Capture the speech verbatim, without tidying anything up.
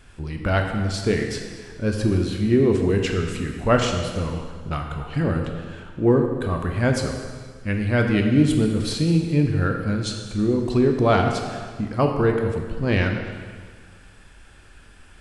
back from the States, as to his view of which her few questions, though not coherent, were comprehensive, and he had the amusement of seeing in her, as through a clear glass, the outbreak of a plan